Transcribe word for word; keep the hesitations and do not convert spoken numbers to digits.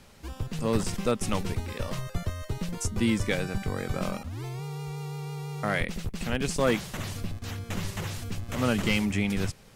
Those, that's no big deal. It's these guys I have to worry about. Alright, can I just like... I'm gonna Game Genie this